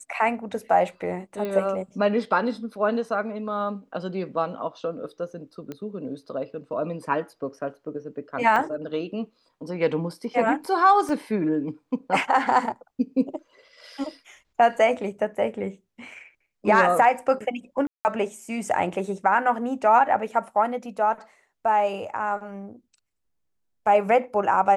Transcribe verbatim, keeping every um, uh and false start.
Kein gutes Beispiel, Ja, tatsächlich. meine spanischen Freunde sagen immer, also die waren auch schon öfters in, zu Besuch in Österreich und vor allem in Salzburg. Salzburg ist ja bekannt für Ja, seinen Regen. Und so, ja, du musst dich ja wie ja. zu Hause fühlen. Tatsächlich, tatsächlich. Ja, Ja, Salzburg finde ich unglaublich süß eigentlich. Ich war noch nie dort, aber ich habe Freunde, die dort bei, ähm, bei Red Bull arbeiten.